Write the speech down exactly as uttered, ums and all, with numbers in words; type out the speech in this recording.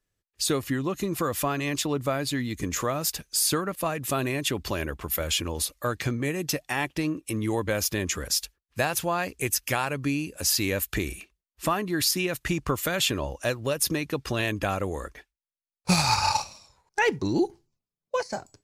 So if you're looking for a financial advisor you can trust, certified financial planner professionals are committed to acting in your best interest. That's why it's got to be a C F P. Find your C F P professional at lets make a plan dot org. Hey, boo. What's up?